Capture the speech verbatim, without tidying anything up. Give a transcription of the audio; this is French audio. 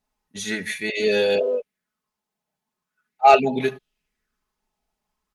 J'ai fait, heu ah l'Anglet